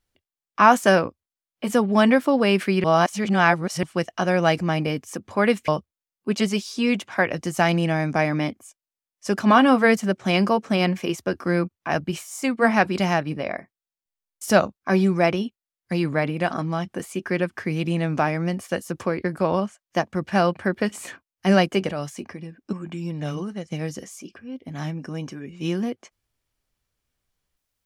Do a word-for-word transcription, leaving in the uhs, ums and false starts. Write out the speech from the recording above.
Also, it's a wonderful way for you to collaborate with other like-minded, supportive people, which is a huge part of designing our environments. So come on over to the Plan Goal Plan Facebook group. I'll be super happy to have you there. So, are you ready? Are you ready to unlock the secret of creating environments that support your goals, that propel purpose? I like to get all secretive. Oh, do you know that there's a secret and I'm going to reveal it?